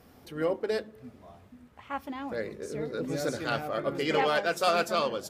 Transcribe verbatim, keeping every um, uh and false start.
To reopen it? Half an hour, Right, it sir. was, it was in a half hour. Okay, you know what, that's all, that's all it was.